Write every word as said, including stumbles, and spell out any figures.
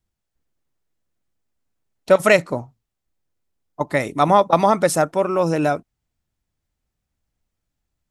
Te ofrezco. Ok, vamos a, vamos a empezar por los de la...